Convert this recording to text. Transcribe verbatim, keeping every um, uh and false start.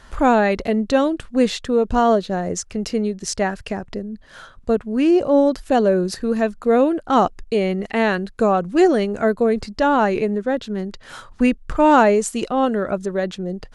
pride and don't wish to apologize," continued the staff captain, "but we old fellows who have grown up in and, God willing, are going to die in the regiment, we prize the honor of the regiment.